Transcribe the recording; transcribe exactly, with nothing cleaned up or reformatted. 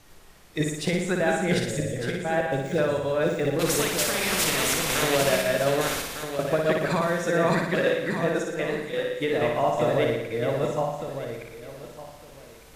is change the navigation to airside until it looks like trans or whatever. A bunch of cars are all gonna, you know, also like, you know, let's also like.